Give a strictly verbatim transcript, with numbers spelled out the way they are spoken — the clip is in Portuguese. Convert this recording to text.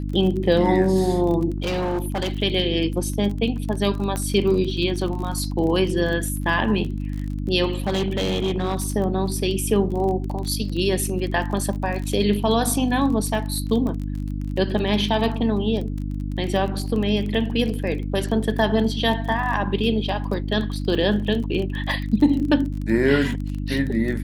Então, eu falei pra ele, você tem que fazer algumas cirurgias, algumas coisas, sabe? E eu falei pra ele, nossa, eu não sei se eu vou conseguir, assim, lidar com essa parte. Ele falou assim, não, você acostuma. Eu também achava que não ia, mas eu acostumei, é tranquilo, Fer. Depois quando você tá vendo, você já tá abrindo, já cortando, costurando, tranquilo. Deus me livre.